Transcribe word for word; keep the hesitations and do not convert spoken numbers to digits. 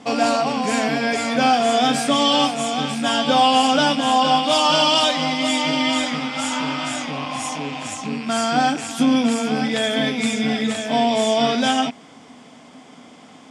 غیر از تو ندارم آقایی، من توی این